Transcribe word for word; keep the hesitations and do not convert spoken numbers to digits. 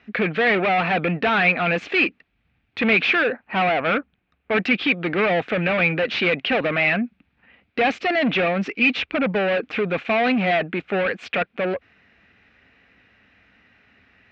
could very well have been dying on his feet. To make sure, however, or to keep the girl from knowing that she had killed a man, Destin and Jones each put a bullet through the falling head before it struck the